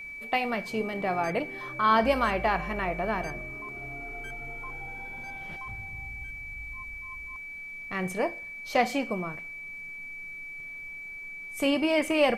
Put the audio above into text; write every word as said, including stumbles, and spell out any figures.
Time achievement അവാർഡിൽ ആദ്യമായിട്ട് അർഹനായിട്ടത് ആരാണ്? Answer Sasikumar. C B S E